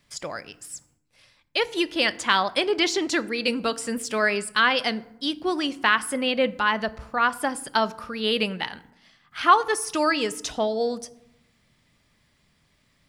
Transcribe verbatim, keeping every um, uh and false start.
stories. If you can't tell, in addition to reading books and stories, I am equally fascinated by the process of creating them. How the story is told,